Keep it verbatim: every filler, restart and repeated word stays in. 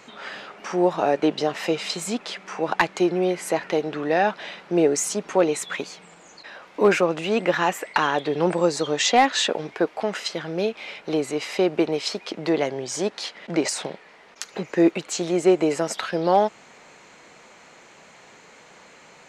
pour euh, des bienfaits physiques, pour atténuer certaines douleurs, mais aussi pour l'esprit. Aujourd'hui, grâce à de nombreuses recherches, on peut confirmer les effets bénéfiques de la musique, des sons. On peut utiliser des instruments